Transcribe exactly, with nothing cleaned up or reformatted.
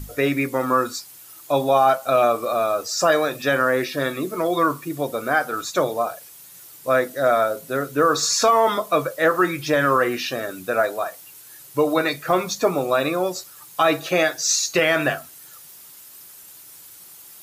baby boomers, a lot of uh, silent generation, even older people than that that are still alive. Like, uh, there, there are some of every generation that I like. But when it comes to millennials, I can't stand them.